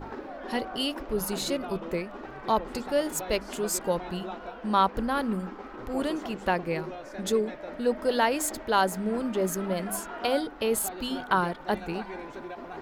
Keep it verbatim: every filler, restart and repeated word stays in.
ਹਰੇਕ ਪੋਜੀਸ਼ਨ ਉੱਤੇ optical spectroscopy ਮਾਪਨਾਂ ਨੂੰ ਪੂਰਨ ਕੀਤਾ ਗਿਆ, ਜੋ ਲੋਕਲਾਈਜ਼ਡ plasmon resonance L S P R ਅਤੇ